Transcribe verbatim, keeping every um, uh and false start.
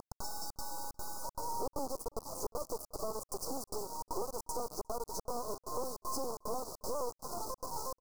Excuse me, we're going to start driving in three, two, one, go.